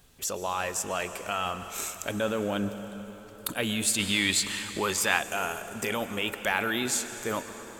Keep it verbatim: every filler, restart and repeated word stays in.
of lies. Like um, another one I used to use was that uh, they don't make batteries. They don't